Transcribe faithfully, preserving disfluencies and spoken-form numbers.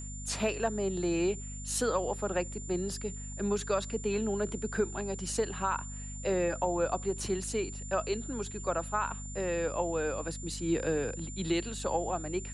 taler med en læge, sidder over for et rigtigt menneske, måske også kan dele nogle af de bekymringer, de selv har, øh, og, og bliver tilset, og enten måske går derfra, øh, og, og hvad skal man sige, øh, i lettelse over, at man ikke